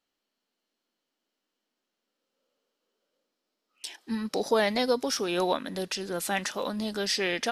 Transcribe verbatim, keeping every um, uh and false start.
嗯，不会，那个不属于我们的职责范畴，那个是招